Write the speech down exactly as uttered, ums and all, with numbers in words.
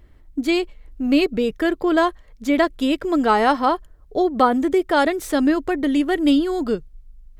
जे में बेकर कोला जेह्ड़ा केक मंगाया हा ओह् बंद दे कारण समें उप्पर डलीवर नेईं होग।